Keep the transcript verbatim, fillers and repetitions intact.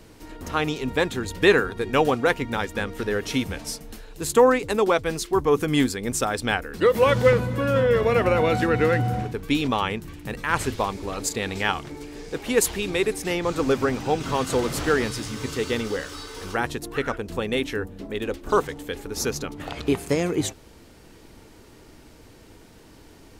Tiny inventors bitter that no one recognized them for their achievements. The story and the weapons were both amusing and size mattered. Good luck with uh, whatever that was you were doing. With the Bee Mine and Acid Bomb Glove standing out. The P S P made its name on delivering home console experiences you could take anywhere, and Ratchet's pick-up-and-play nature made it a perfect fit for the system. If there is